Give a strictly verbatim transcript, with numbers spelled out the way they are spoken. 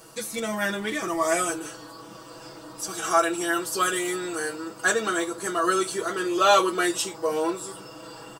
Just, you know, random video in a while, and it's fucking hot in here. I'm sweating, and I think my makeup came out really cute. I'm in love with my cheekbones.